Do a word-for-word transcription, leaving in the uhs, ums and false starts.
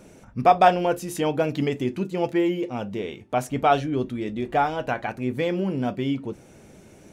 M'pa ba nou menti, c'est un gang qui mettait tout yon pays en deuil parce que pas jou yo touye de quarante à quatre-vingts moun dans pays côté.